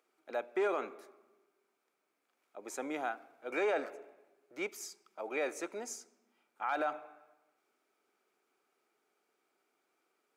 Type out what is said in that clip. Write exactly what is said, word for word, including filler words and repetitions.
الابيرنت او بنسميها ريال ديبس او ريال سيكنس على